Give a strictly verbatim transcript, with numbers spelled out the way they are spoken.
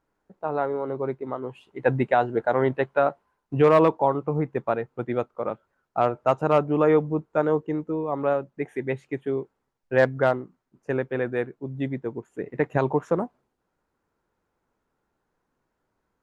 তাহলে আমি মনে করি কি মানুষ এটার দিকে আসবে, কারণ এটা একটা জোরালো কণ্ঠ হইতে পারে প্রতিবাদ করার। আর তাছাড়া জুলাই অভ্যুত্থানেও কিন্তু আমরা দেখছি বেশ কিছু র‍্যাপ গান ছেলে পেলেদের উজ্জীবিত করছে, এটা খেয়াল করছো না?